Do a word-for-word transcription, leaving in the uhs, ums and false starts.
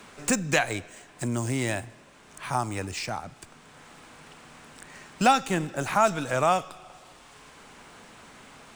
تدعي أنه هي حامية للشعب. لكن الحال بالعراق